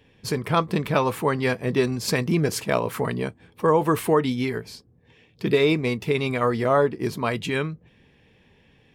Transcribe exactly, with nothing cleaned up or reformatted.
in Compton, California, and in San Dimas, California, for over forty years. Today, maintaining our yard is my gym.